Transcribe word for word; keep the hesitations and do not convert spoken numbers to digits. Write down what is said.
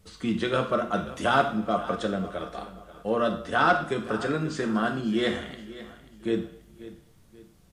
उसकी जगह पर अध्यात्म का प्रचलन करता। और अध्यात्म के प्रचलन से मानी ये है कि